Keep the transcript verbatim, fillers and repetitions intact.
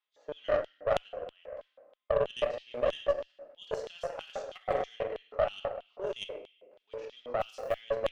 start rationally. Over the next few minutes, we'll discuss how to start your journey with cloud, including which new cloud scenarios